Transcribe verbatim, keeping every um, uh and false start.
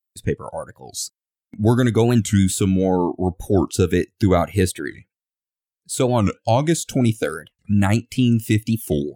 newspaper articles. We're going to go into some more reports of it throughout history. So on August twenty-third, nineteen fifty-four,